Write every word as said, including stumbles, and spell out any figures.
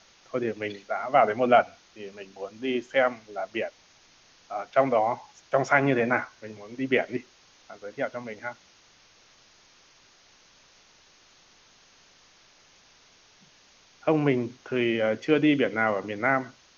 thôi thì mình đã vào đấy một lần thì mình muốn đi xem là biển ở trong đó trong xanh như thế nào, mình muốn đi biển đi. Bạn giới thiệu cho mình ha. Không, mình thì chưa đi biển nào ở miền Nam.